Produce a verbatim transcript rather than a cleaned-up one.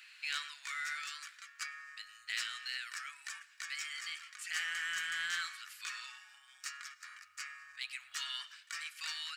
on the world. Been down that road many times before. Making war before